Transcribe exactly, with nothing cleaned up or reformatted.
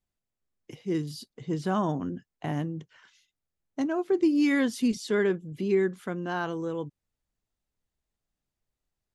his his own. And and over the years, he sort of veered from that a little